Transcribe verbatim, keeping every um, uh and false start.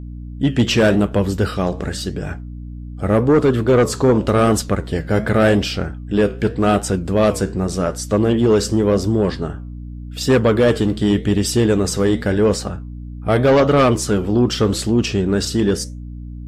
и печально повздыхал про себя. Работать в городском транспорте, как раньше, лет пятнадцать-двадцать назад, становилось невозможно. Все богатенькие пересели на свои колеса, а голодранцы в лучшем случае носили